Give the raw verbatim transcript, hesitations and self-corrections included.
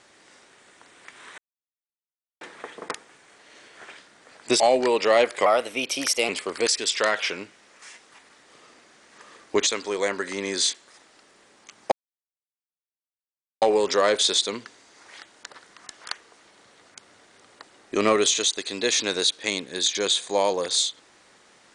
This all-wheel drive car, the V T stands for viscous traction, which simply Lamborghini's all-wheel drive system. You'll notice just the condition of this paint is just flawless.